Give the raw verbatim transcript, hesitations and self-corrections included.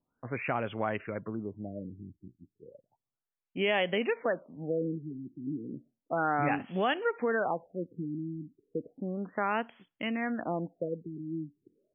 Also shot his wife, who I believe was Melanie Hinckley. Yeah, they just like rolling him. Um, yes. One reporter actually counted sixteen shots in him and said that he